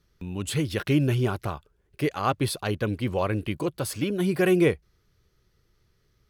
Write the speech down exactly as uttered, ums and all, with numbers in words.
مجھے یقین نہیں آتا کہ آپ اس آئٹم کی وارنٹی کو تسلیم نہیں کریں گے۔